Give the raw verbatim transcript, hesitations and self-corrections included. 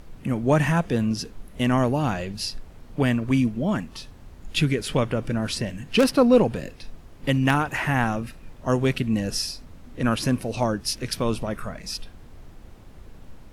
you know, what happens in our lives when we want to get swept up in our sin just a little bit and not have our wickedness in our sinful hearts exposed by Christ.